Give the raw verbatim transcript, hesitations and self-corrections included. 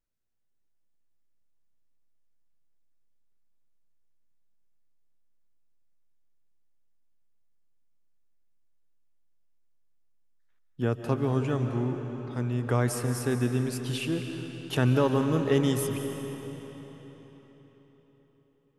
Ya tabii hocam, bu hani Gai Sensei dediğimiz kişi kendi alanının en iyisi.